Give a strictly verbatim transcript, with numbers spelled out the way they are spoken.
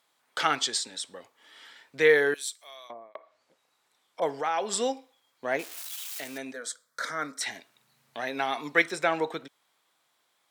consciousness, bro. There's uh, arousal, right? And then there's content, right? Now, I'm going to break this down real quickly.